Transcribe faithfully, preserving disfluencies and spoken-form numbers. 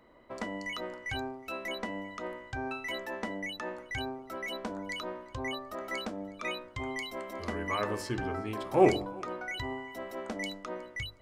The revival seems to need. Oh!